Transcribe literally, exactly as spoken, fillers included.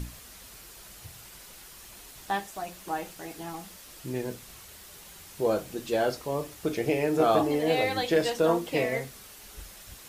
That's like life right now. Yeah. What, the jazz club? Put your hands up oh. in the air, like, like you just, just don't, don't care. care.